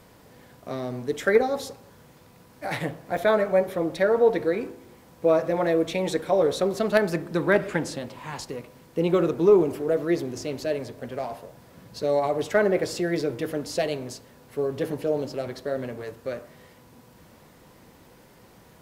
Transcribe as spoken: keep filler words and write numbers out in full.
Um, the trade-offs, I found it went from terrible to great, but then when I would change the colors, some, sometimes the, the red print's fantastic. Then you go to the blue, and for whatever reason, with the same settings, it printed awful. So I was trying to make a series of different settings for different filaments that I've experimented with. But